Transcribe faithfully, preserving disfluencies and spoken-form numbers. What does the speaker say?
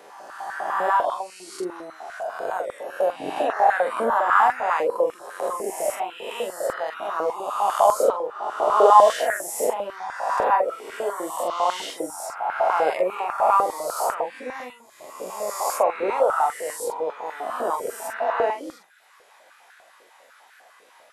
Not only to uh, pick up or do the highlight or do the same things, but you know, we also we all share the same type of feelings, emotions, uh, everyday problems. So hearing hearing so real about this will, you know, it's good.